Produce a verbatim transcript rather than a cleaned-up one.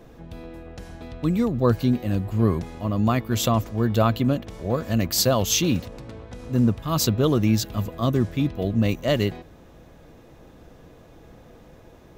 When you're working in a group on a Microsoft Word document or an Excel sheet, then the possibilities of other people may edit